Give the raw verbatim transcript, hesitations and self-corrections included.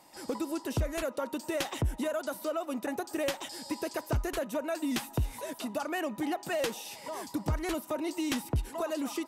Ho dovuto scegliere, ho tolto te. Io ero da solo, voi in trentatré. Dite cazzate da giornalisti. Chi dorme non piglia pesci. Tu parli e non sforni dischi. Qual è l'uscita?